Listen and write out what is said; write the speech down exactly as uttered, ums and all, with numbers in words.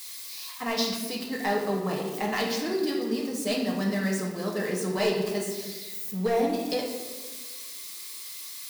And I should figure out a way. And I truly do believe the saying that when there is a will, there is a way. Because when it